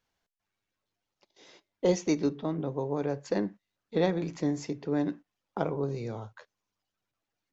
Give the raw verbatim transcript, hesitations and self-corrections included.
Ez ditut ondo gogoratzen erabiltzen zituen argudioak.